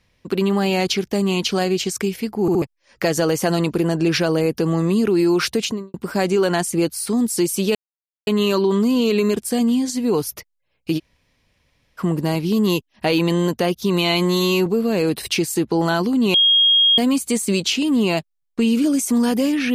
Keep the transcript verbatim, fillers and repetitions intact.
принимая очертания человеческой фигуры. Казалось, оно не принадлежало этому миру и уж точно не походило на свет солнца, сияние луны или мерцание звезд. Мгновений, а именно такими они и бывают в часы полнолуния, на месте свечения появилась молодая женщина.